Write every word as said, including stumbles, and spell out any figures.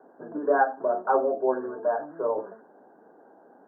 to do that, but I won't bore you with that. So